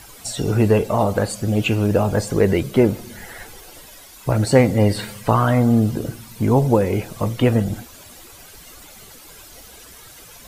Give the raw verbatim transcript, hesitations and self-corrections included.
to who they are. That's the nature of who they are. That's the way they give. What I'm saying is, find your way of giving.